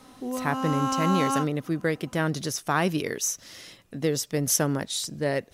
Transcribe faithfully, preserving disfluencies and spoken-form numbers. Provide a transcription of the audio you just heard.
What? It's happened in ten years. I mean, if we break it down to just five years, there's been so much that